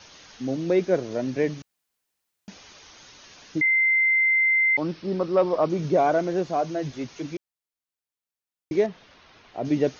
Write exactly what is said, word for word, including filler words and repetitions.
मुंबई का run rate उनकी मतलब अभी ग्यारह में से सात मैच जीत चुकी है, ठीक है। अभी जब